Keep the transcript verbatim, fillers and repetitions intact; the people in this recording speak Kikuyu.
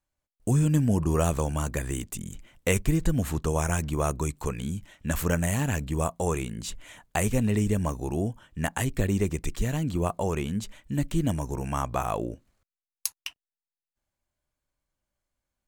Ũyũ nĩ mũndũ ũrathoma ngathĩti, ekĩrĩte mũbuto wa rangi wa ngoikoni na burana ya rangi wa orange, aiganĩrĩire magũrũ na aikarĩire gĩtĩ kĩa rangi wa orange na kĩna magũrũ ma mbaũ.